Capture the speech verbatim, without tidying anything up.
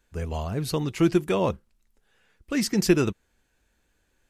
their lives on the truth of God. Please consider the